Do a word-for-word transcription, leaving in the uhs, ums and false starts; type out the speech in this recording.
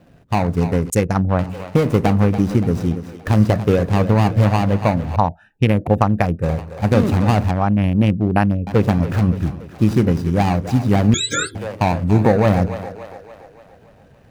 吼、哦，一个座谈会，迄、那个座談會其實就是牽涉到頭拄仔佩華咧講吼，迄、那個國防改革，啊，個強化台灣的內部咱的各項的抗體，其實就是要積極來面對。吼、哦，如果未來